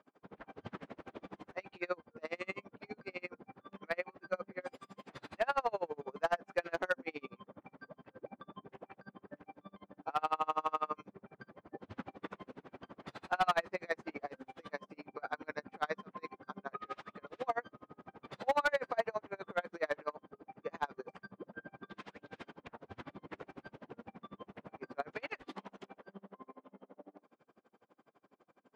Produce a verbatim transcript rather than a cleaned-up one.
Thank you. Thank you, game. Am I able to go up here? No! That's gonna hurt me. Um... Oh, I think I see. I think I see. But I'm gonna try something. I'm not sure if it's gonna work. Or if I don't do it correctly, I don't have this. Okay, so I made it.